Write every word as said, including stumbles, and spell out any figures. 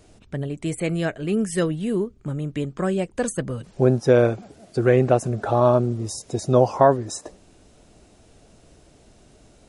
Peneliti senior Ling Zhou Yu memimpin proyek tersebut. When the, the rain doesn't come, there's no harvest.